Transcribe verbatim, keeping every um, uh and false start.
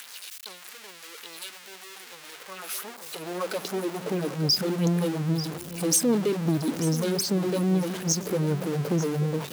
Omukwafu eri wakati w'ebikula ensonga nnya ebizibu. Ensonda ebbiri ez'ensonga nnya zikomye ku nkola eno.